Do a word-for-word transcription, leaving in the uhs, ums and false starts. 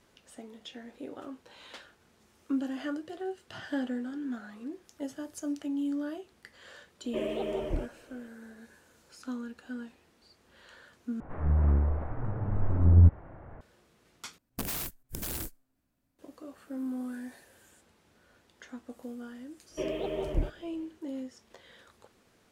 signature, if you will. But I have a bit of pattern on mine. Is that something you like? Do you prefer solid colors? We'll go for more tropical vibes. Mine is